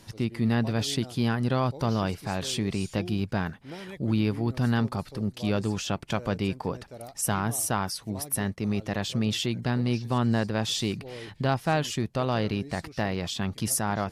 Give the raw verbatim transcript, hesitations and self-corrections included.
Mértékű nedvességhiányra a talaj felső rétegében. Új év óta nem kaptunk kiadósabb csapadékot. száz-százhúsz centiméteres mélységben még van nedvesség, de a felső talajréteg teljesen kiszáradt.